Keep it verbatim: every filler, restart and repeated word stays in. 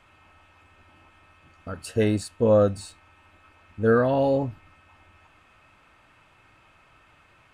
our taste buds, they're all